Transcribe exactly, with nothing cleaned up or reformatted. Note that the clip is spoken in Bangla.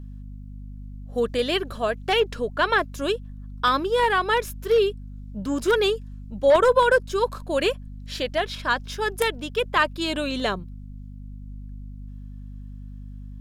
হোটেলের ঘরটায় ঢোকা মাত্রই আমি আর আমার স্ত্রী দুজনেই বড় বড় চোখ করে সেটার সাজসজ্জার দিকে তাকিয়ে রইলাম।